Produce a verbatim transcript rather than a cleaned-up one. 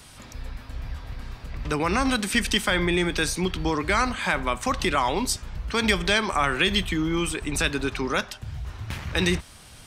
The one hundred fifty-five millimeter smoothbore gun have forty rounds, twenty of them are ready to use inside the turret, and it